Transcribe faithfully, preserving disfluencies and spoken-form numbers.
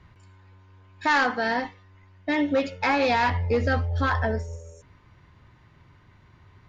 However, Glen Ridge area is a part of the